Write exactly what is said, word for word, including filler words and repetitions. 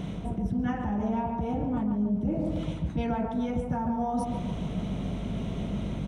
Es una tarea permanente, pero aquí estamos